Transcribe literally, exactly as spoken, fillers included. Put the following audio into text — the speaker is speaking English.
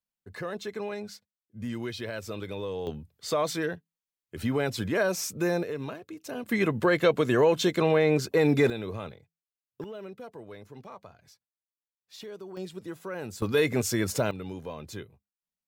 The current chicken wings? Do you wish you had something a little saucier? If you answered yes, then it might be time for you to break up with your old chicken wings and get a new honey. A lemon pepper wing from Popeyes. Share the wings with your friends so they can see it's time to move on too.